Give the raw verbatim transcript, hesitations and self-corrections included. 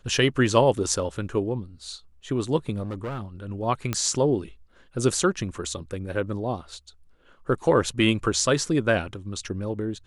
The shape resolved itself into a woman's. She was looking on the ground and walking slowly, as if searching for something that had been lost, her course being precisely that of Mister Milburgh's